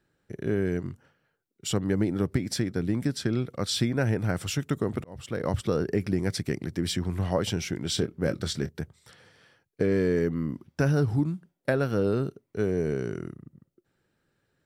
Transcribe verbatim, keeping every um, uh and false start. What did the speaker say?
øh, som jeg mener, der er B T, der er linket til, og senere hen har jeg forsøgt at gå ind på et opslag. Opslaget er ikke længere tilgængeligt, det vil sige, hun har højst sandsynligt selv valgt at slette det. Øh, der havde hun allerede øh,